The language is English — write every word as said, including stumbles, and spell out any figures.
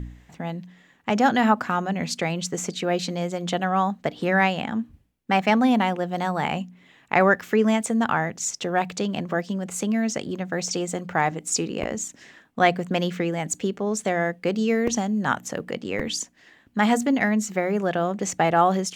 Catherine, I don't know how common or strange the situation is in general, but here I am. My family and I live in L A. I work freelance in the arts, directing and working with singers at universities and private studios. Like with many freelance peoples, there are good years and not so good years. My husband earns very little despite all his